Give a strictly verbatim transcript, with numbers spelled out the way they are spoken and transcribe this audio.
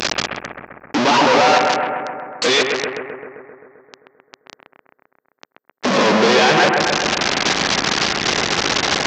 لحظة بقى ايه